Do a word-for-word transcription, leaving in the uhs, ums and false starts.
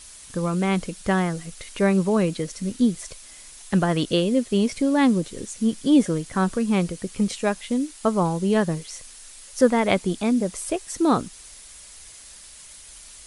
the Romantic dialect during voyages to the East, and by the aid of these two languages he easily comprehended the construction of all the others, so that at the end of six months